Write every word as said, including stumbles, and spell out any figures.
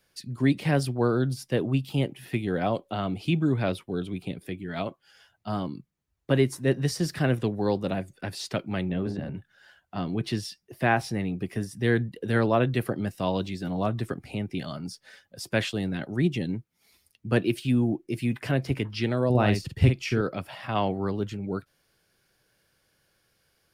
Greek has words that we can't figure out. Um, Hebrew has words we can't figure out. Um, but it's that this is kind of the world that I've I've stuck my nose in, um, which is fascinating because there there are a lot of different mythologies and a lot of different pantheons, especially in that region. But if you if you kind of take a generalized picture of how religion works